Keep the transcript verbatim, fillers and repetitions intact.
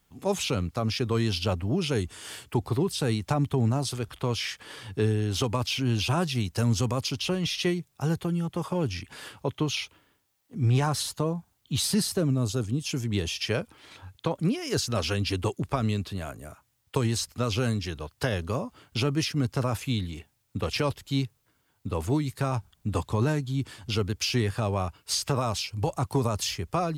Owszem, tam się dojeżdża dłużej, tu krócej, tamtą nazwę ktoś y, zobaczy rzadziej, tę zobaczy częściej, ale to nie o to chodzi. Otóż miasto i system nazewniczy w mieście to nie jest narzędzie do upamiętniania. To jest narzędzie do tego, żebyśmy trafili do ciotki, do wujka, do kolegi, żeby przyjechała straż, bo akurat się pali,